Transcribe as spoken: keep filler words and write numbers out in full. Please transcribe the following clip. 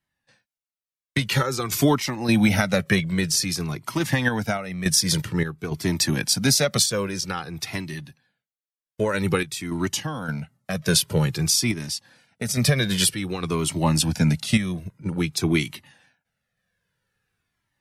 because unfortunately we had that big mid-season like cliffhanger without a mid-season premiere built into it. So this episode is not intended for anybody to return at this point and see this. It's intended to just be one of those ones within the queue week to week.